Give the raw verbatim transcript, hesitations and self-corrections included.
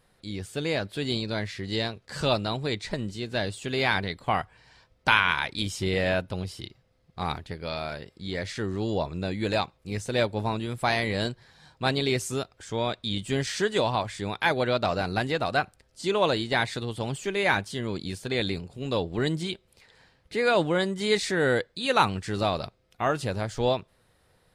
以色列最近一段时间可能会趁机在叙利亚这块儿打一些东西啊，这个也是如我们的预料。以色列国防军发言人曼尼利斯说，以军十九号使用爱国者导弹拦截导弹，击落了一架试图从叙利亚进入以色列领空的无人机。这个无人机是伊朗制造的，而且他说